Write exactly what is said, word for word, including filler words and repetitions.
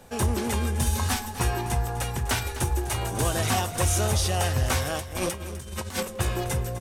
Wanna have the sunshine.